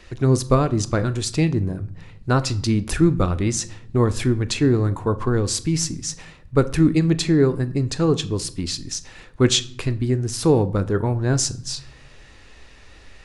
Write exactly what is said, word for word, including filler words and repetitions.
It knows bodies by understanding them, not indeed through bodies, nor through material and corporeal species, but through immaterial and intelligible species, which can be in the soul by their own essence.